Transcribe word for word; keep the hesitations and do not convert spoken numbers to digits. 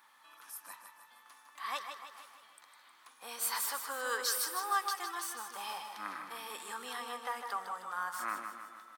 はい、えー、早速質問が来てますので、うんえー、読み上げたいと思います、うん